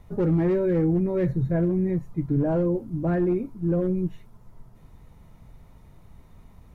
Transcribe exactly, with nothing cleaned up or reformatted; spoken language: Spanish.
por medio de uno de sus álbumes titulado Valley Lounge.